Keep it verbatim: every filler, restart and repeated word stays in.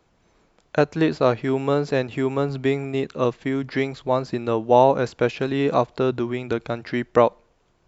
athletes are humans and humans being need A few drinks once in A while especially after doing the country proud